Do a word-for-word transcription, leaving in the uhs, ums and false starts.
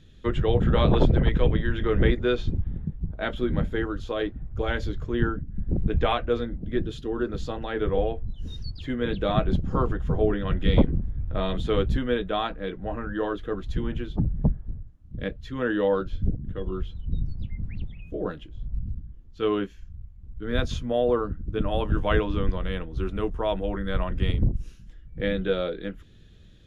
Coach at Ultradot listened to me a couple years ago and made this. Absolutely my favorite sight. Glass is clear. The dot doesn't get distorted in the sunlight at all. Two minute dot is perfect for holding on game. Um, so a two minute dot at one hundred yards covers two inches. At two hundred yards covers four inches. So if, I mean, that's smaller than all of your vital zones on animals. There's no problem holding that on game. And, uh, and